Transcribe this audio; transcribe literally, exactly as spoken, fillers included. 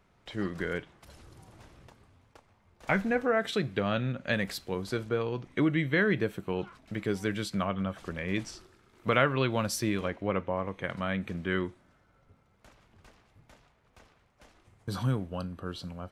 too good. I've never actually done an explosive build. It would be very difficult because there's just not enough grenades. But I really want to see like what a bottle cap mine can do. There's only one person left.